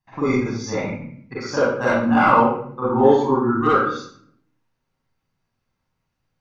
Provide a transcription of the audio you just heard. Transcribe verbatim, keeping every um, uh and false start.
exactly the same, except that now the roles were reversed.